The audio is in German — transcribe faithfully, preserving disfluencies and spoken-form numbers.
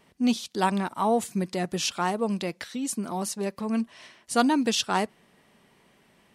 nicht lange auf mit der Beschreibung der Krisenauswirkungen, sondern beschreibt